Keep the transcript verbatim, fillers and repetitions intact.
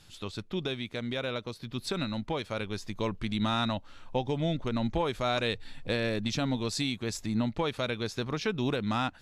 Se tu devi cambiare la Costituzione non puoi fare questi colpi di mano, o comunque non puoi fare eh, diciamo così questi non puoi fare queste procedure, ma